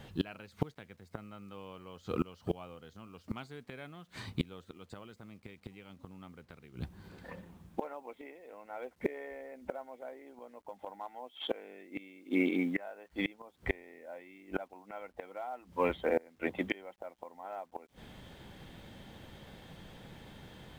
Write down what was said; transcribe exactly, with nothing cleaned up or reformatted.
la respuesta que te están dando los, los jugadores, ¿no? Los más veteranos y los, los chavales también que, que llegan con un hambre terrible. Bueno, pues sí, una vez que entramos ahí, bueno, conformamos eh, y, y ya decidimos que ahí la columna vertebral, pues eh, en principio iba a estar formada, pues